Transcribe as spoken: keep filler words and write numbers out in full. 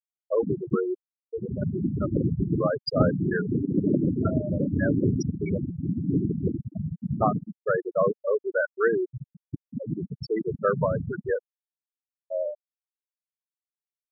over the roof. So that would come to the right side here. Uh, and it's concentrated over that roof. As you can see, the termites are getting uh,